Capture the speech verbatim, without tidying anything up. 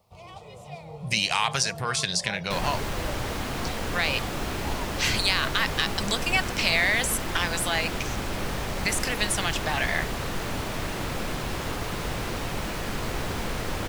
the opposite person is going to go home. Right. Yeah, I, I, looking at the pairs, I was like, this could have been so much better.